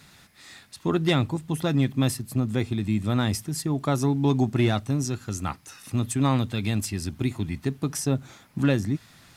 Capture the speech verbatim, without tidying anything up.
Според Дянков, последният месец на две хиляди и дванадесета се е оказал благоприятен за хазната. В Националната агенция за приходите пък са влезли